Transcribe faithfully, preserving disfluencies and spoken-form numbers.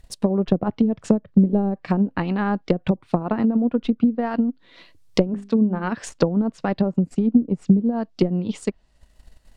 Paolo Ciabatti hat gesagt, Miller kann einer der Top-Fahrer in der MotoGP werden. Denkst du, nach Stoner zweitausendsieben ist Miller der nächste